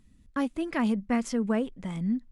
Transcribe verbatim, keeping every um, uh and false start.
I think I had better wait then.